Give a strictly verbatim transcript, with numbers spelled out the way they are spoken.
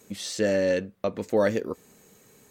you said uh, before I hit